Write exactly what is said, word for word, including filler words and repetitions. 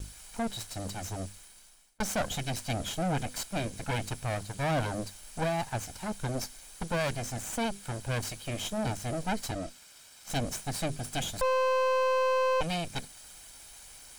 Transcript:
Protestantism. As such a distinction would exclude the greater part of Ireland, where, as it happens, the bird is as safe from persecution as in Britain, since the superstitious believe that